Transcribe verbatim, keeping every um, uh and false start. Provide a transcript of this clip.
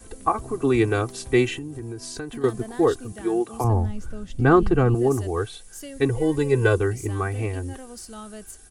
awkwardly enough stationed in the center of the court of the old hall, mounted on one horse and holding another in my hand.